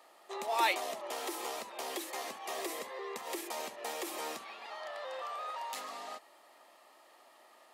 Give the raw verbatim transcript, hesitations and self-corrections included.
White.